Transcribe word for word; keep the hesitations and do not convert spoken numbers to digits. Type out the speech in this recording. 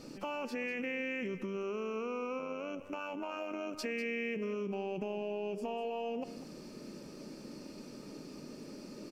走りゆく守るチームもどうぞ。